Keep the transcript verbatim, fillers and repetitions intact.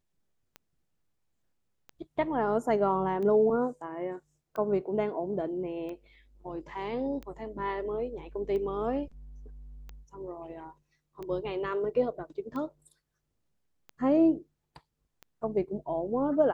Chắc là ở Sài Gòn làm luôn á, tại công việc cũng đang ổn định nè. Hồi tháng hồi tháng ba mới nhảy công ty mới, xong rồi à, hôm bữa ngày năm mới ký hợp đồng chính thức. Thấy công việc cũng ổn á, với